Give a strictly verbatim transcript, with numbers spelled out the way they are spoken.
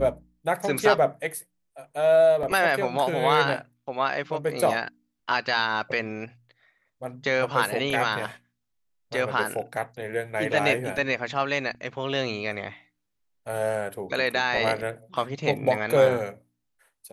แบบนักท่อซึงมเที่ยซัวบแบบเอ็กซ์เออแบบไม่ท่องไม่เที่ยวกลางคืผมมองผมว่านเนี่ยผมว่าไอ้พวกมันไปเจาะอย่างเงี้ยอาจจะเป็นมันเจอมันไปผ่านโฟไอ้นี่มากัสเนี่ยไม่มันไปเจอผ่านโฟกัสในเรื่องไนอินท์ไลเทอร์เน็ตฟ์อ่ะอินเทอร์เน็ตเขาชอบเล่นอ่ะไอ้พวกเรื่องอย่างงี้กันไงเออถูกถูกถูกก็เลยได้ประมาณนั้นความคิดเห็นพวกบล็อย่างนั้นมาอกเกอร์